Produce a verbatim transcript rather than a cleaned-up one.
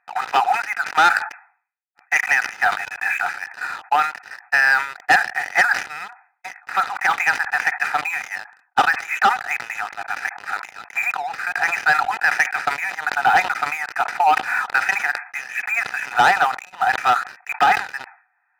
Und warum sie das macht, erklärt sich ja am Ende der Staffel. Und ähm, Allison versucht ja auch die ganze perfekte Familie. Aber sie stammt eben nicht aus einer perfekten Familie. Und Diego führt eigentlich seine unperfekte Familie mit seiner eigenen Familie jetzt gerade fort. Und da finde ich halt dieses Spiel zwischen Lila und ihm einfach, die beiden sind